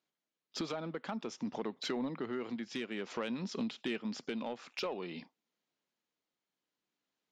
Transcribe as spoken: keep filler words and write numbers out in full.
Zu seinen bekanntesten Produktionen gehören die Serie Friends und deren Spin-off Joey.